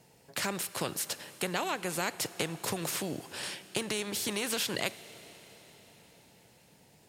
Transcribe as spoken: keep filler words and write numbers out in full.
Kampfkunst, genauer gesagt im Kung Fu, in dem chinesischen Eck